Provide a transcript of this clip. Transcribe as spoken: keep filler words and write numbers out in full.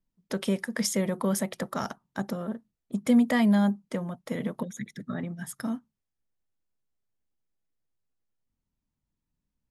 と計画してる旅行先とか、あと行ってみたいなって思ってる旅行先とかありますか？